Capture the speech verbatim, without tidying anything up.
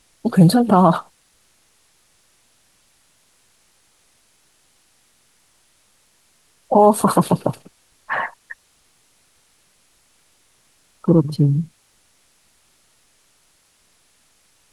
어, 괜찮다. 어, 그렇지.